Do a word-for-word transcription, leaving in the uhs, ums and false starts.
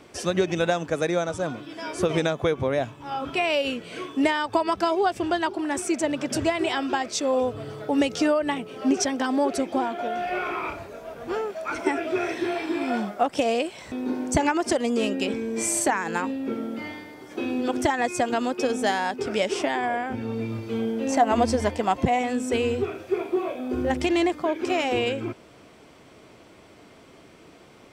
Unajua binadamu kazaliwa anasema. So vinakuepo, yeah. Okay. Na kwa mwaka huu elfu mbili na kumi na sita ni kitu gani ambacho umekiona ni changamoto kwako? Okay. Changamoto ni nyingi sana. Nakutana na changamoto za kibiashara, changamoto za kimapenzi, lakini niko okay.